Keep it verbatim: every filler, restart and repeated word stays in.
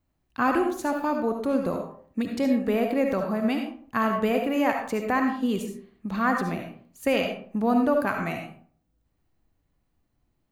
ᱟᱹᱨᱩᱵ ᱥᱟᱯᱷᱟ ᱵᱳᱛᱳᱞ ᱫᱚ ᱢᱤᱫᱴᱟᱝ ᱵᱮᱜ ᱨᱮ ᱫᱚᱦᱚᱭ ᱢᱮ ᱟᱨ ᱵᱮᱜ ᱨᱮᱭᱟᱜ ᱪᱮᱛᱟᱱ ᱦᱤᱸᱥ ᱵᱷᱟᱸᱡᱽ ᱢᱮ ᱥᱮ ᱵᱚᱱᱫᱚ ᱠᱟᱜ ᱢᱮ ᱾